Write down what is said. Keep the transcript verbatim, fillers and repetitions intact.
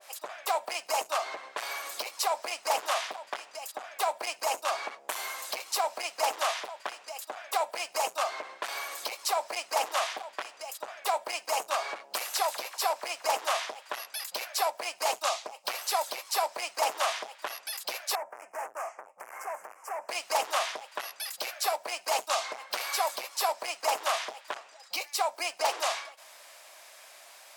Go big back up. Get your big back up. Go big back up. Get your big back up. Go big back up. Get your big back up. Go big back up. Get your get your big back up. Get your big back up. Get your get your big back up. Get your big back up. Get your big back up. Get your big back up. Get your get your big back up. Get your big back up.